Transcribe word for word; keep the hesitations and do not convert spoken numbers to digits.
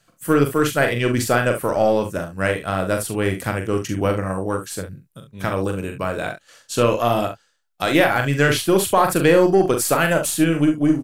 for the first night and you'll be signed up for all of them, right? Uh, that's the way kind of GoToWebinar works and mm. kind of limited by that. So, uh, uh, yeah, I mean, there's still spots available, but sign up soon. We we